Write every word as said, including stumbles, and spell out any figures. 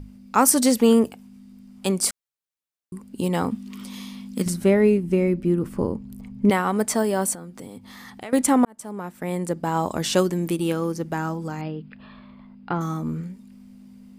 also just being in tune, you know, it's very, very beautiful. Now, I'm going to tell y'all something. Every time I tell my friends about or show them videos about like um,